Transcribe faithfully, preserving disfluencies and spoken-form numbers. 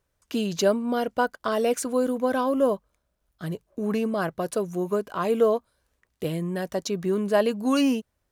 की जंप मारपाक आलेक्स वयर उबो रावलो आनी उडी मारपाचो वगत आयलो तेन्ना ताची भिवन जाली गुळी.